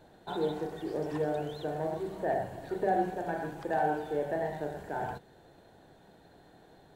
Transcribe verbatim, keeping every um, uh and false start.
Scienze oddělnictva Modřice. Připraví se magistrál Benešovská.